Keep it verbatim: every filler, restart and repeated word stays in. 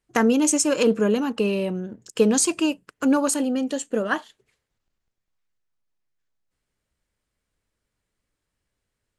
También es ese el problema, que, mm, que no sé qué nuevos alimentos probar.